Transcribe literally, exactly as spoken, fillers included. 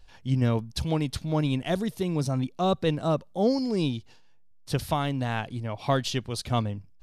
you know, twenty twenty, and everything was on the up and up, only to find that, you know, hardship was coming.